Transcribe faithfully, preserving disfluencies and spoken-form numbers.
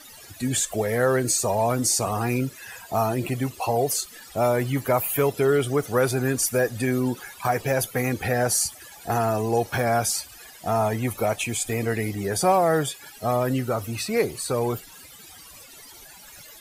do square and saw and sine, uh, and can do pulse. Uh, you've got filters with resonance that do high pass, band pass, uh, low pass. Uh, you've got your standard A D S Rs, uh, and you've got V C As. So if